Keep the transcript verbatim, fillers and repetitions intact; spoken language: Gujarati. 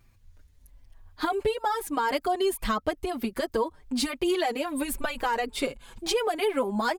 હમ્પીમાં સ્મારકોની સ્થાપત્ય વિગતો જટિલ અને વિસ્મયકારક છે, જે મને રોમાંચિત